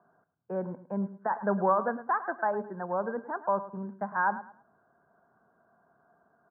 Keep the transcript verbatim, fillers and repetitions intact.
in in fa- the world of sacrifice, in the world of the temple, seems to have